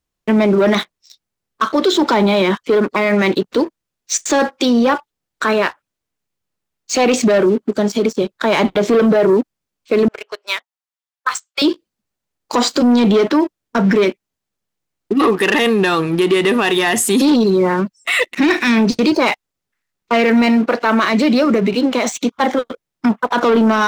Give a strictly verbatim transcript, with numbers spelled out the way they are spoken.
Iron Man dua. Nah, aku tuh sukanya ya film Iron Man itu setiap kayak series baru, bukan series ya, kayak ada film baru, film berikutnya, pasti kostumnya dia tuh upgrade. Oh, keren dong, jadi ada variasi. Iya. Jadi kayak Iron Man pertama aja dia udah bikin kayak sekitar empat atau lima